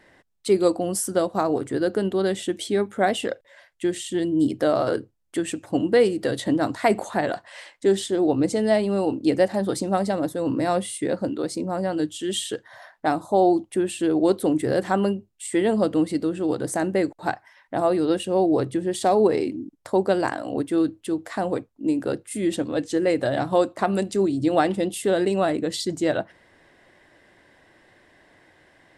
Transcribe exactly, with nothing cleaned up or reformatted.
这个公司的话，我觉得更多的是 peer pressure， 就是你的就是朋辈的成长太快了。就是我们现在因为我们也在探索新方向嘛，所以我们要学很多新方向的知识。然后就是我总觉得他们学任何东西都是我的三倍快。然后有的时候我就是稍微偷个懒，我就就看会那个剧什么之类的，然后他们就已经完全去了另外一个世界了。